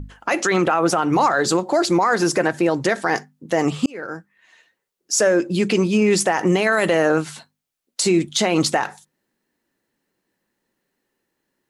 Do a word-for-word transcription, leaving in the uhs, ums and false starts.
I dreamed I was on Mars. Well, of course, Mars is going to feel different than here. So you can use that narrative to change that.